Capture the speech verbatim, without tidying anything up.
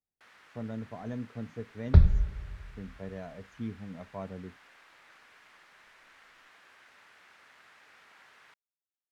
sondern vor allem Konsequenz sind bei der Erziehung erforderlich.